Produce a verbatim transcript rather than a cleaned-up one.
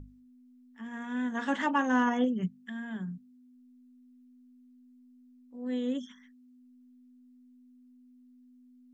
อ่าแล้วเขาทำอะไรอ่าอุ้ย